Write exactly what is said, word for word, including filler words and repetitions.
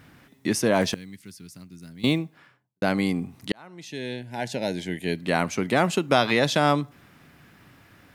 یه سری اشعه میفرسته به سمت زمین، زمین گرم میشه، هر چقدرش رو که گرم شد گرم شد، بقیه‌اش هم